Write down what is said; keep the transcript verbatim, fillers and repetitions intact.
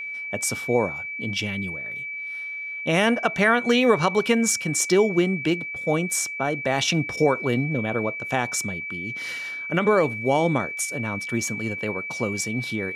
at Sephora in January. And apparently, Republicans can still win big points by bashing Portland, no matter what the facts might be. A number of Walmarts announced recently that they were closing here